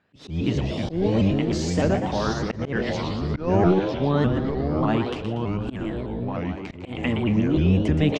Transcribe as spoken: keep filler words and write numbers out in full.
He is holy and set apart, and there is no one like him. And we need to make